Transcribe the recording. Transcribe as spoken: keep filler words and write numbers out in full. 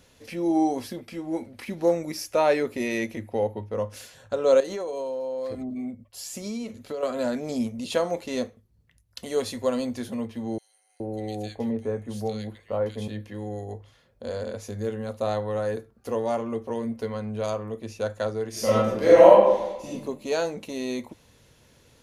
Più, sì, più, più buon guistaio che, che cuoco, però. Allora, io Sì. mm, sì, però eh, nì, diciamo che io sicuramente sono più come te, più buon gustaio, quindi più eh, sedermi a tavola e trovarlo pronto e mangiarlo, che sia a casa o al ristorante. Però ti dico che anche